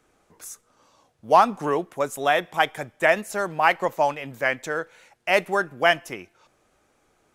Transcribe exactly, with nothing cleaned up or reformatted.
One group was led by condenser microphone inventor Edward Wente,